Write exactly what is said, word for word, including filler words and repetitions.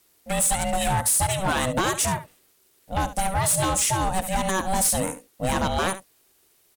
This is New York City, Ryan Boncher. Look, there is no show if you're not listening. We have a lot